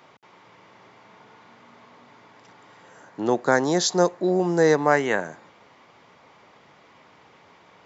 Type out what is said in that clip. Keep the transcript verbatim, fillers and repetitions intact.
ну конечно умная моя